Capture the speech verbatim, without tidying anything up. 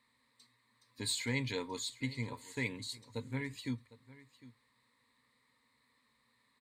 The stranger was speaking of things that very few